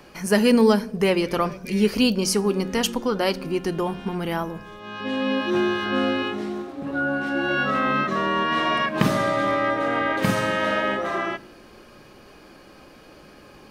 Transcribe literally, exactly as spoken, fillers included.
Загинуло дев'ятеро. Їх рідні сьогодні теж покладають квіти до меморіалу.